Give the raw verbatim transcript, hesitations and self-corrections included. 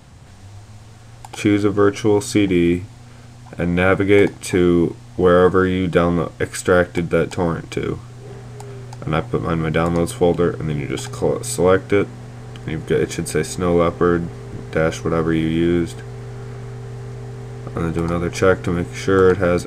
choose a virtual C D, and navigate to wherever you download extracted that torrent to. And I put mine in my downloads folder, and then you just select it. And you've got, it should say Snow Leopard dash whatever you used. And then do another check to make sure it has